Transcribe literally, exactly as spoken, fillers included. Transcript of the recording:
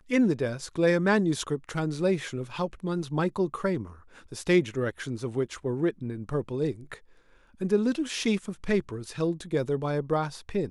In the desk lay a manuscript translation of Hauptmann's Michael Kramer, the stage directions of which were written in purple ink, and a little sheaf of papers held together by a brass pin.